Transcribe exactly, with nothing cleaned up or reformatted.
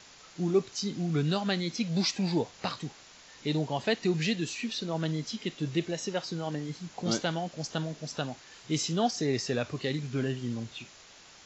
où, l'opti où le nord magnétique bouge toujours, partout. Et donc en fait, tu es obligé de suivre ce nord magnétique et de te déplacer vers ce nord magnétique constamment, ouais. constamment, constamment. Et sinon, c'est, c'est l'apocalypse de la ville, donc tu...